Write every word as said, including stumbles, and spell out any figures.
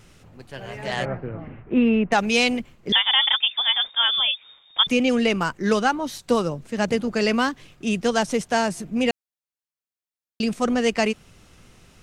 Muchas gracias. gracias. Y también tiene un lema, lo damos todo. Fíjate tú qué lema y todas estas... Mira, el informe de Caritas